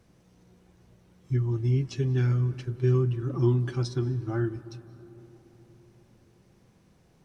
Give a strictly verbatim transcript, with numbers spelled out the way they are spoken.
You will need to know to build your own custom environment.